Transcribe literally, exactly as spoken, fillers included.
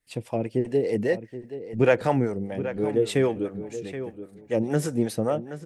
İşte fark ede ede bırakamıyorum yani. Böyle şey oluyorum sürekli. Yani nasıl diyeyim sana?